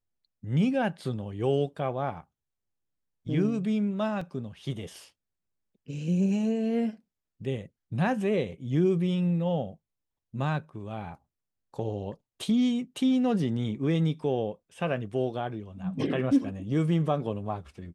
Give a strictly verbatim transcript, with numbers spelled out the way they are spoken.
にがつのようかは、郵便マークの日です。ええ。で、なぜ郵便のマークは、こう、T、T の字に上にこう、さらに棒があるような、わかりますかね郵便番号のマークという